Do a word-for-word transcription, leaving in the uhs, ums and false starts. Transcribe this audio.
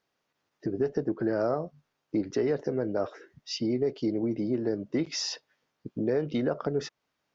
Tebda tadukla-a di Lezzayer Tamaneɣt, syin akkin wid i yellan deg-s nnan-d ilaq ad nusemma.